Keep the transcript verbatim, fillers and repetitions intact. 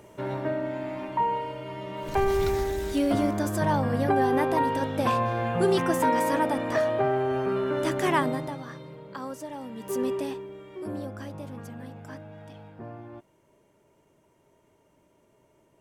悠々と空を泳ぐあなたにとって海こそが空だった。だからあなたは青空を見つめて海を描いてるんじゃないかって。